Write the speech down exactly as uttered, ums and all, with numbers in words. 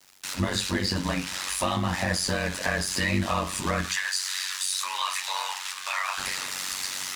Most recently, Farmer has served as Dean of Rutgers School of Law, Baruch.